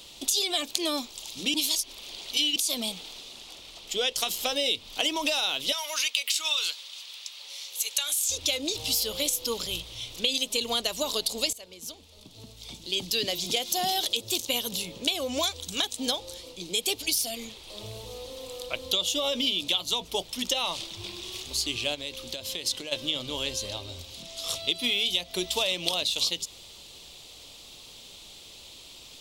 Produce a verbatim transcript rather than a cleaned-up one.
Est-il maintenant? Mais il fasse une semaine. Tu vas être affamé. Allez mon gars, viens ranger quelque chose. C'est ainsi qu'Amy put se restaurer, mais il était loin d'avoir retrouvé sa maison. Les deux navigateurs étaient perdus, mais au moins, maintenant, ils n'étaient plus seuls. Attention Amy, garde-en pour plus tard. On sait jamais tout à fait ce que l'avenir nous réserve. Et puis, il n'y a que toi et moi sur cette...